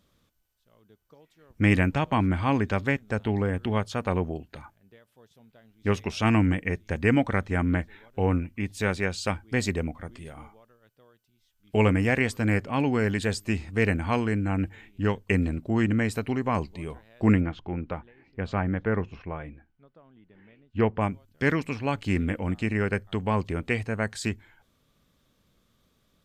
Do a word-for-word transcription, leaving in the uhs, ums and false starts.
Meidän tapamme hallita vettä tulee tuhatsataluvulta. Joskus sanomme, että demokratiamme on itse asiassa vesidemokratiaa. Olemme järjestäneet alueellisesti veden hallinnan jo ennen kuin meistä tuli valtio, kuningaskunta, ja saimme perustuslain. Jopa perustuslakiimme on kirjoitettu valtion tehtäväksi